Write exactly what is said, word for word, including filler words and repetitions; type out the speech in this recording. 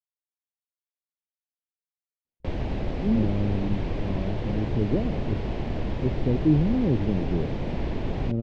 And uh, I said, yeah, if, if Sophie Hannah is going to do it.